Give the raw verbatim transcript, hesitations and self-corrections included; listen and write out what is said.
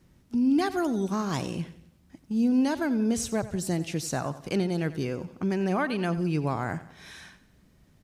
Never lie. You never misrepresent yourself in an interview. I mean, they already know who you are.